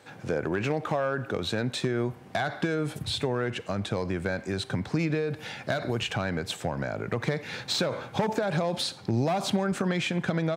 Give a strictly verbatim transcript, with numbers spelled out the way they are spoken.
The original card goes into active storage until the event is completed, at which time it's formatted, okay? So hope that helps. Lots more information coming up.